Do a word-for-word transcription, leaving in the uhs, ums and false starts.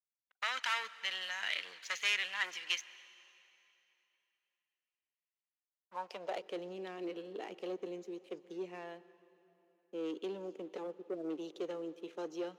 آه، تعوّد ال الخساير اللي عندي في جسمي. ممكن بقى تكلمينا عن الأكلات اللي أنتِ بتحبيها، آآ إيه اللي ممكن تقعدي تعمليه كده وأنتِ فاضية؟